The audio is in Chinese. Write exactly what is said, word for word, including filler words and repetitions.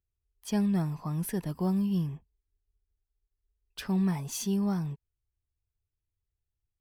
将暖黄色的光晕充满希望。